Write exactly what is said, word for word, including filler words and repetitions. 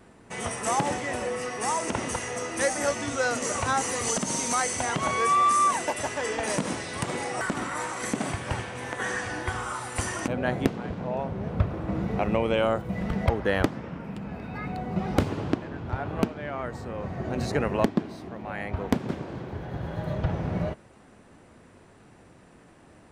Maybe he'll do the, the half thing where you see my camera. I have not hit my call. I don't know where they are. Oh damn. I don't know where they are, so I'm just gonna vlog this from my angle.